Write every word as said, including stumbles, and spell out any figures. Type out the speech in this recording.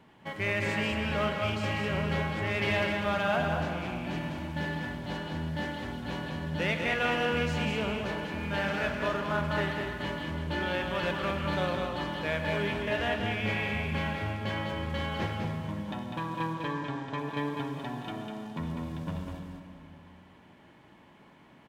Que sin los vicios serías para mí, de que los vicios me reformaste, luego de pronto te fuiste de mí.